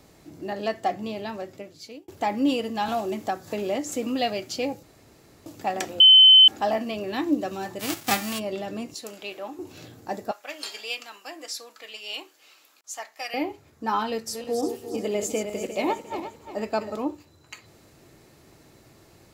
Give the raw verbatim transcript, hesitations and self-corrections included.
நல்லா தண்ணியெல்லாம் வற்றிடுச்சு. தண்ணி இருந்தாலும் ஒன்றும் தப்பு இல்லை, சிம்மில் வச்சு கலர் கலர்னிங்கன்னா இந்த மாதிரி தண்ணி எல்லாமே சுண்டிடும். அதுக்கப்புறம் இதுலேயே நம்ம இந்த சூட்டுலேயே சர்க்கரை நாலு ஸ்பூன் இதில் சேர்த்துக்கிட்டேன். அதுக்கப்புறம்